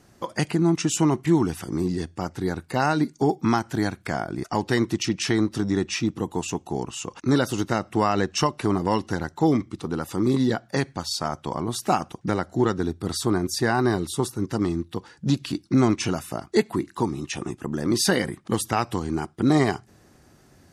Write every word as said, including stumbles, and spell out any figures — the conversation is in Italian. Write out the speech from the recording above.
È che non ci sono più le famiglie patriarcali o matriarcali, autentici centri di reciproco soccorso. Nella società attuale ciò che una volta era compito della famiglia è passato allo Stato, dalla cura delle persone anziane al sostentamento di chi non ce la fa. E qui cominciano i problemi seri. Lo Stato è in apnea.